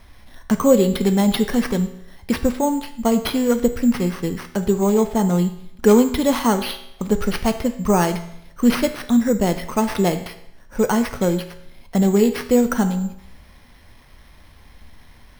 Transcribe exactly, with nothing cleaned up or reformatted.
according to the Manchu custom, is performed by two of the princesses of the royal family going to the house of the prospective bride, who sits on her bed cross-legged, her eyes closed, and awaits their coming.